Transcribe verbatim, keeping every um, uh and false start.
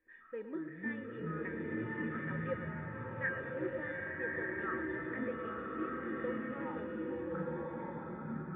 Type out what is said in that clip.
về mức hai nghìn tám trăm sáu điểm. Dạng sáng hôm qua, tiền dầu Mỹ London an định đi trực tiếp, dầu thô dầu